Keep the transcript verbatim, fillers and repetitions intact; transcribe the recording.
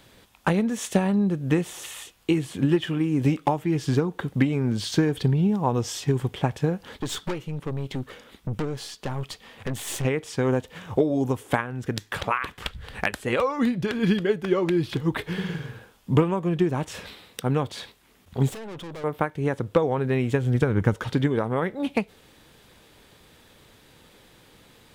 I understand that this is literally the obvious joke being served to me on a silver platter, just waiting for me to burst out and say it so that all the fans can clap and say, oh, he did it, he made the obvious joke. But I'm not going to do that. I'm not. Instead, I'll talk about the fact that he has a bow on it and he doesn't, he doesn't because it's got to do with it. I'm like,